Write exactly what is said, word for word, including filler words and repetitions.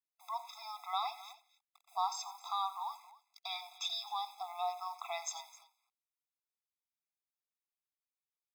Brookfield Drive, Boston Power Road, and T one Arrival Crescent.